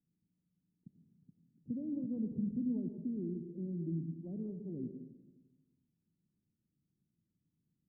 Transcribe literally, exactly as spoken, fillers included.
Today we're going to continue our series in the letter of Galatians.